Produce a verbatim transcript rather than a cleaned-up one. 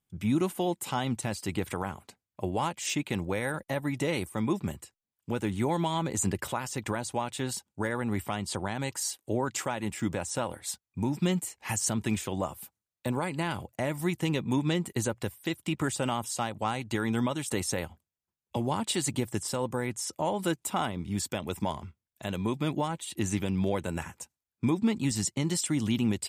Beautiful, time-tested gift around. A watch she can wear every day from Movement. Whether your mom is into classic dress watches, rare and refined ceramics, or tried-and-true bestsellers, Movement has something she'll love. And right now, everything at Movement is up to fifty percent off site-wide during their Mother's Day sale. A watch is a gift that celebrates all the time you spent with mom. And a Movement watch is even more than that. Movement uses industry-leading materials